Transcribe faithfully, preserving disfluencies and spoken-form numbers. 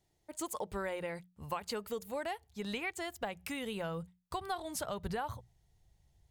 tot operator. Wat je ook wilt worden, je leert het bij Curio. Kom naar onze open dag